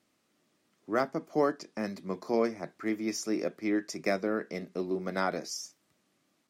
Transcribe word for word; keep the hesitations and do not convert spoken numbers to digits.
Rappaport and McCoy had previously appeared together in Illuminatus!